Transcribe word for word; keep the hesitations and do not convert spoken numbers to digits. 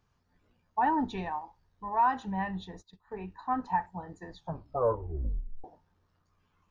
While in jail, Mirage manages to create contact lenses from Pearl.